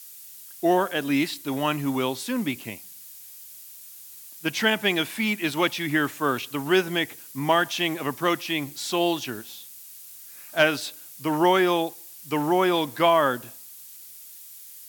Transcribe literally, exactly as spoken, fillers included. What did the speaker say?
or at least the one who will soon be king. The tramping of feet is what you hear first, the rhythmic marching of approaching soldiers as the royal, the royal guard